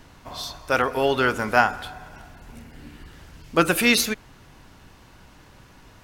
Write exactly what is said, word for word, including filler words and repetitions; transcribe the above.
that are older than that. But the feast we